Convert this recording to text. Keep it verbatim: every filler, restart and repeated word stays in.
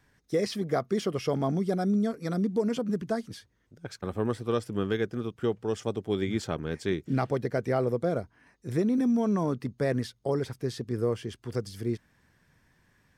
και έσφυγγα πίσω το σώμα μου για να μην, για να μην πονέσω από την επιτάχυνση. Εντάξει, αναφερόμαστε τώρα στη Μεβέ γιατί είναι το πιο πρόσφατο που οδηγήσαμε, έτσι. Να πω και κάτι άλλο εδώ πέρα. Δεν είναι μόνο ότι παίρνεις όλες αυτές τις επιδόσεις που θα τις βρεις